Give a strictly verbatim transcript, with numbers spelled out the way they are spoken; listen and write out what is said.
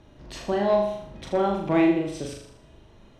twelve, twelve brand new subscribers.